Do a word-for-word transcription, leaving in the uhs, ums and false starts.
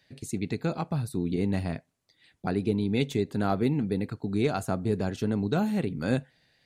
කිසි විටක අපහසු වූයේ නැහැ. පලිගැනීමේ චේතනාවෙන් වෙනකකුගේ අසභ්‍ය දර්ශන මුදා හැරීම